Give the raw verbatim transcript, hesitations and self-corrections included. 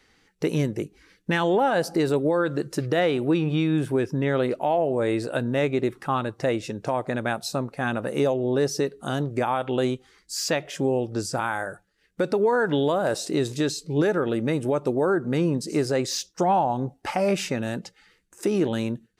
to envy. Now, lust is a word that today we use with nearly always a negative connotation, talking about some kind of illicit, ungodly, sexual desire. But the word lust is just literally means, what the word means is a strong, passionate feeling